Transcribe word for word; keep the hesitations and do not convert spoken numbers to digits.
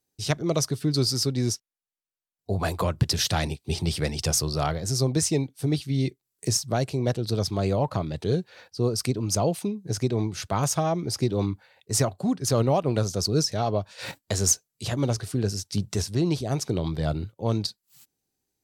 ich habe immer das Gefühl, so, es ist so dieses, oh mein Gott, bitte steinigt mich nicht, wenn ich das so sage. Es ist so ein bisschen für mich wie, ist Viking Metal so das Mallorca Metal. So, es geht um Saufen, es geht um Spaß haben, es geht um, ist ja auch gut, ist ja auch in Ordnung, dass es das so ist, ja, aber es ist, ich habe immer das Gefühl, das ist die, das will nicht ernst genommen werden. Und